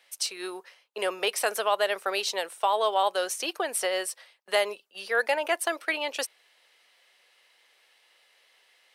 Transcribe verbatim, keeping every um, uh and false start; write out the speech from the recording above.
to, you know, make sense of all that information and follow all those sequences, then you're going to get some pretty interesting